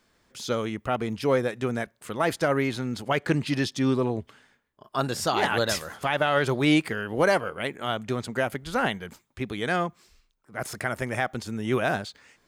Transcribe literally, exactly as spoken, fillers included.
So you probably enjoy that doing that for lifestyle reasons. Why couldn't you just do a little on the side, yeah, whatever, five hours a week or whatever, right? Uh, doing some graphic design to people you know. That's the kind of thing that happens in the U S